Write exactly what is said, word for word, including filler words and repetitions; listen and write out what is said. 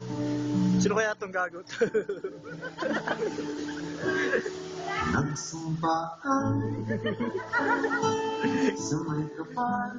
Sino kaya itong gago? Nagsumpa ang sa may kapal.